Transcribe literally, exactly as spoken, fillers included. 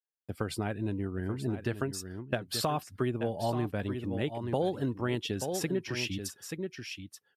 the first night in a new room, and the difference room, that the soft, difference, breathable, all new bedding can make. Bowl and Branches signature sheets, signature sheets